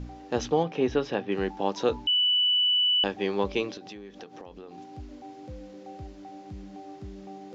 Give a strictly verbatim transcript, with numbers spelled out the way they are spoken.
As more cases have been reported, I have been working to deal with the problem.